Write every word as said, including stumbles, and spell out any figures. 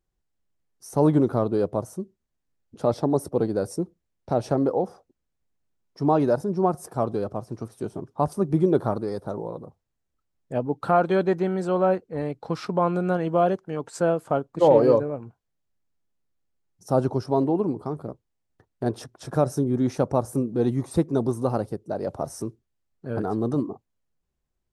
Salı günü kardiyo yaparsın. Çarşamba spora gidersin. Perşembe off. Cuma gidersin. Cumartesi kardiyo yaparsın çok istiyorsan. Haftalık bir gün de kardiyo yeter bu arada. Ya bu kardiyo dediğimiz olay e, koşu bandından ibaret mi yoksa farklı Yo şeyleri de yo. var mı? Sadece koşu bandı olur mu kanka? Yani çık çıkarsın, yürüyüş yaparsın. Böyle yüksek nabızlı hareketler yaparsın. Hani Evet. anladın mı?